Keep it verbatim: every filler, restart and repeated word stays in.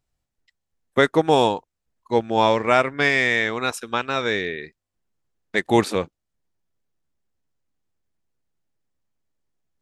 Fue como, como ahorrarme una semana de, de curso.